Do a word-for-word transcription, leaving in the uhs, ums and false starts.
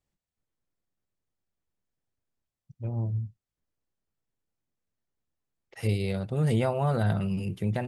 Đúng không? Thì ờ, tôi nói thì do á là truyện tranh